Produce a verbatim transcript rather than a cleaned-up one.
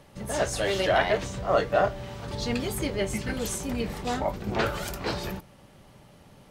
It's That's nice really jackets. Nice. I like that. J'aime bien ces vestes-là aussi des fois.